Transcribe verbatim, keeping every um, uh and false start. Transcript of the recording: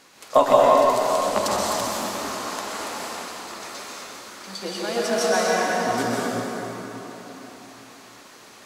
Okay, ich mache jetzt was rein.